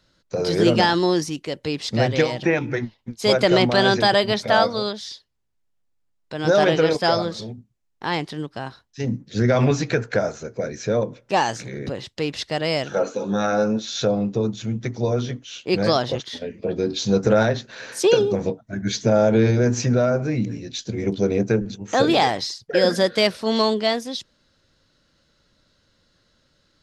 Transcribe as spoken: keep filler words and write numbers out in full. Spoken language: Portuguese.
Estás a ver ou Desligar a não? música para ir buscar a Naquele erva. tempo em que Isso é também para não estar a no gastar carro. luz. Para não Não, estar a entra no gastar luz. carro. Ah, entra no carro. Sim, desligar a música de casa, claro, isso é óbvio. Casa, Porque pois, para ir buscar a os erva. rastelanes são todos muito ecológicos, né? Ecológicos. Gostam de produtos naturais, portanto Sim. não vão gastar eletricidade e a destruir o planeta desnecessariamente. Aliás, eles até fumam ganzas